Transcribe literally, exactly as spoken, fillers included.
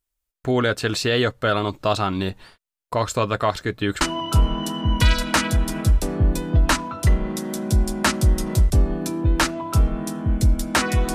Pool ja Chelsea ei ole pelannut tasan, niin kaksituhattakaksikymmentäyksi.